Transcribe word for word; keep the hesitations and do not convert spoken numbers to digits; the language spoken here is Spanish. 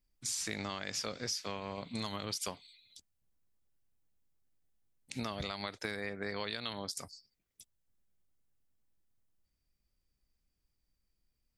Sí, no, eso, eso no me gustó. No, la muerte de, de Goyo no me gustó.